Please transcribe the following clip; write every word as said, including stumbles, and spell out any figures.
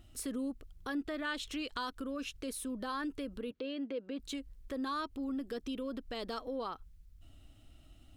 सरूप अंतर्राश्ट्री आक्रोश ते सूडान ते ब्रिटेन दे बिच्च तनाऽपूर्ण गतिरोध पैदा होआ।